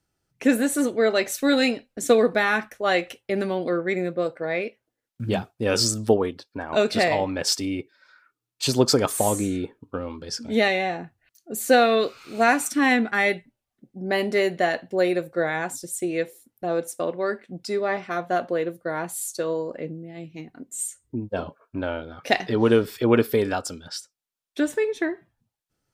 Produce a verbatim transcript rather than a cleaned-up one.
Because this is, we're like swirling, so we're back like in the moment we're reading the book, right? Yeah, yeah, this is void now. Okay. Just all misty. It just looks like a foggy room, basically. Yeah, yeah. So last time I mended that blade of grass to see if that would spell work. Do I have that blade of grass still in my hands? No, no, no. Okay. It would have it would have faded out to mist. Just making sure.